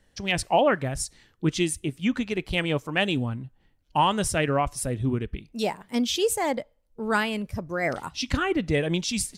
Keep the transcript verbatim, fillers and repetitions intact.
We ask all our guests, which is if you could get a cameo from anyone on the site or off the site, who would it be? Yeah. And she said Ryan Cabrera. She kind of did. I mean, she's